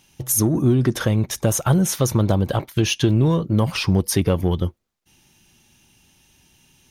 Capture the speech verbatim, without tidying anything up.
so ölgetränkt, dass alles, was man damit abwischte, nur noch schmutziger wurde.